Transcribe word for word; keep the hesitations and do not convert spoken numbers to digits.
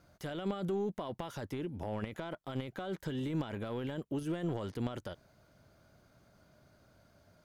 थेलमादुवू पावपा खातीर भोंवडेकार अनेकाल थल्ली मार्गावयल्यान उजव्यान व्होल्त मारतात.